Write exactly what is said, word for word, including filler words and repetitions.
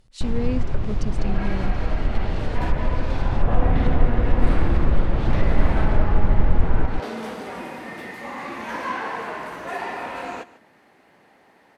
She raised a protesting hand.